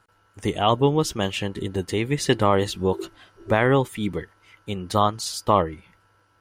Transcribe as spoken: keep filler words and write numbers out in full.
The album was mentioned in the David Sedaris book "Barrel Fever" in Don's story.